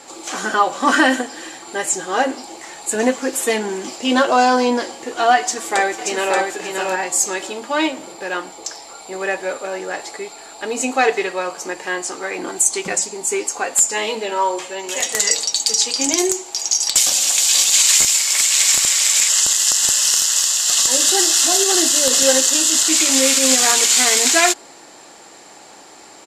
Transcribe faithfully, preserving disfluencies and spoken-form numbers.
Ow. Nice and hot. So I'm going to put some peanut oil in. I like to fry with peanut oil because it has a high smoking point, but um, you know, whatever oil you like to cook. I'm using quite a bit of oil because my pan's not very non-stick. As you can see, it's quite stained, and I'll then get the, the chicken in. And what you want to do is you want to keep the chicken moving around the pan, and don't